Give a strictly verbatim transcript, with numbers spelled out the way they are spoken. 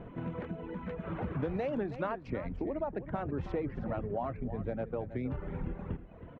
The name has not changed, but what about the conversation around Washington's N F L team?